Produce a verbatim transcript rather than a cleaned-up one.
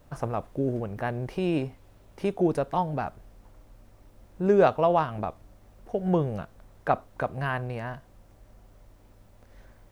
สำหรับกูเหมือนกันที่ที่กูจะต้องแบบเลือกระหว่างแบบพวกมึงอะกับกับงานเนี้ย